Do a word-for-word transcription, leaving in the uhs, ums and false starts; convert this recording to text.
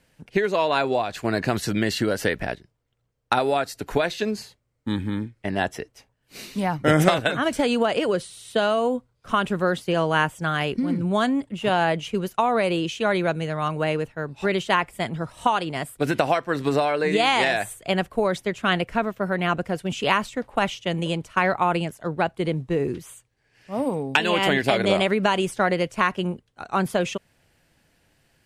Here's all I watch when it comes to the Miss U S A pageant. I watch the questions, mm-hmm. and that's it. Yeah. I'm going to tell you what, it was so controversial last night mm. when one judge who was already, she already rubbed me the wrong way with her British accent and her haughtiness. Was it the Harper's Bazaar lady? Yes. Yeah. And of course, they're trying to cover for her now because when she asked her question, the entire audience erupted in boos. Oh. I know and, which one you're talking about. And then about. everybody started attacking on social